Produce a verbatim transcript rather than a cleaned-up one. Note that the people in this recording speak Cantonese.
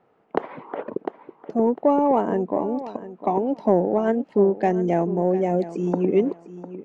土瓜灣港台灣附近有無幼稚園？